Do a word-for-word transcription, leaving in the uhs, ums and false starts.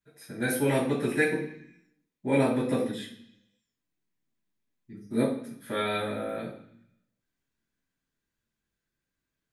الناس ولا هتبطل تاكل ولا هتبطل تشرب. بالظبط. ف